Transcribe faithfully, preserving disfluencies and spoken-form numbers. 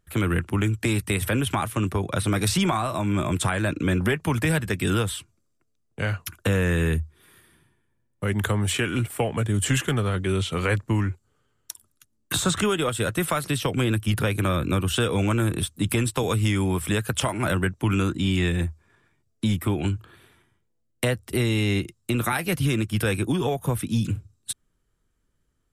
med Red Bull, ikke? Det, det er fandme smart fundet på. Altså, man kan sige meget om, om Thailand, men Red Bull, det har de da givet os. Ja. Øh, og i den kommercielle form er det jo tyskerne, der har givet os Red Bull. Så skriver de også her, og det er faktisk lidt sjovt med energidrikke, når, når du ser ungerne igen stå og hive flere kartoner af Red Bull ned i, øh, i kogen. At øh, en række af de her energidrikke, ud over koffein,